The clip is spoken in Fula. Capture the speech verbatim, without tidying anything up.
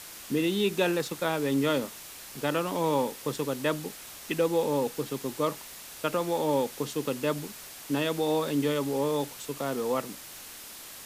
mbiɗa yi galle sukaɓe joyo gadano o ko suka debbo ɗiɗoɓo o ko suka gorko tatoɓo o ko suka debbo nayoɓo o e joyoɓo o ko sukaɓe worɓe